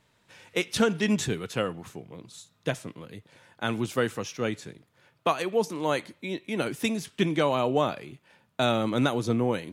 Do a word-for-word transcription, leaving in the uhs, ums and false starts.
It turned into a terrible performance, definitely, and was very frustrating. But it wasn't like, you, you know, things didn't go our way, um, and that was annoying.